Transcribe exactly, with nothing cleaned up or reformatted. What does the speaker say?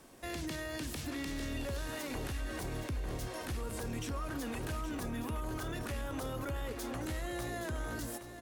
Не стреляй глазами черными, томными волнами прямо в рай.